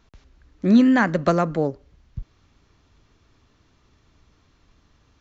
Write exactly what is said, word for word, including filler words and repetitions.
не надо балабол